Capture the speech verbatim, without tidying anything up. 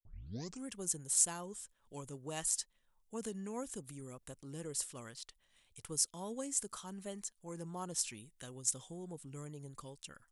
Whether it was in the south or the west or the north of Europe that letters flourished, it was always the convent or the monastery that was the home of learning and culture.